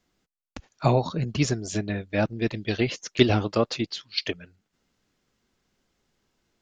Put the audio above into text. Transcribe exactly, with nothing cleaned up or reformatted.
Auch in diesem Sinne werden wir dem Bericht Ghilardotti zustimmen.